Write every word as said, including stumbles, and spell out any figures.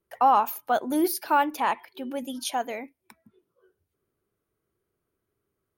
off but lose contact with each other.